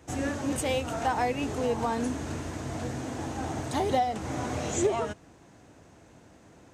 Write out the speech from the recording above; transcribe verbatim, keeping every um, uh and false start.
You take the Artie Glebe one. I did.